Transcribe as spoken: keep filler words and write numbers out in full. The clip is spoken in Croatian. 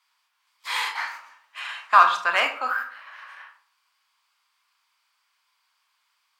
Kao što rekoh,